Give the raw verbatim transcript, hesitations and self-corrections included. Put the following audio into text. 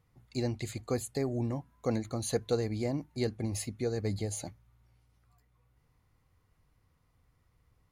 Identificó este uno con el concepto de bien y el principio de belleza.